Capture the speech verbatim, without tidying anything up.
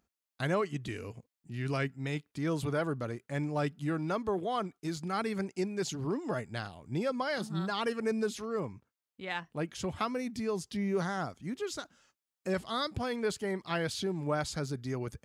I know what you do. You like make deals with everybody. And like your number one is not even in this room right now. Nehemiah's uh-huh. not even in this room. Yeah. Like, so how many deals do you have? You just, if I'm playing this game, I assume Wes has a deal with